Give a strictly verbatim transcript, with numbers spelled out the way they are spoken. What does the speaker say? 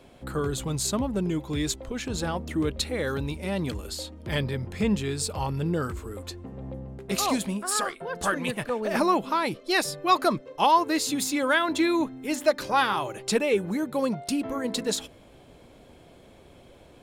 occurs when some of the nucleus pushes out through a tear in the annulus and impinges on the nerve root. Excuse oh, me, sorry, uh, pardon me. Hello, hi, yes, welcome. All this you see around you is the cloud. Today we're going deeper into this